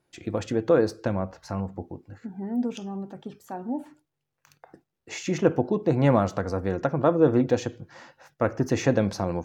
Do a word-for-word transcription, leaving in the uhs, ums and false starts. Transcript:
I właściwie to jest temat psalmów pokutnych. Mhm, dużo mamy takich psalmów. Ściśle pokutnych nie ma aż tak za wiele. Tak naprawdę wylicza się w praktyce siedem psalmów.